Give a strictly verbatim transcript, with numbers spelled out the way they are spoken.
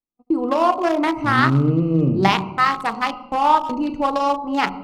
ผิวโลกเลยนะอืคะมและถ้าจะให้ครอบพื้นที่ทั่วโลกเนี่ย